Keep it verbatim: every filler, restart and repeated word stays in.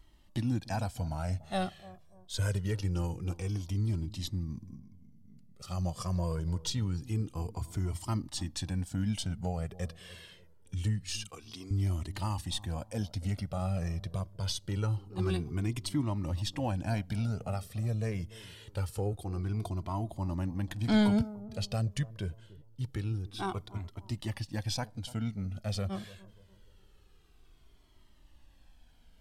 billedet er der for mig, ja. Så er det virkelig, når, når alle linjerne, de sådan rammer, rammer motivet ind og, og fører frem til, til den følelse, hvor at, at lys og linjer og det grafiske og alt det virkelig bare, det bare, bare spiller. Og man, man er ikke i tvivl om det, og historien er i billedet, og der er flere lag, der er forgrund og mellemgrund og baggrund, og man, man kan virkelig mm. gå, altså der er en dybde i billedet, ja. og, og, og det, jeg, kan, jeg kan sagtens følge den. Altså, ja.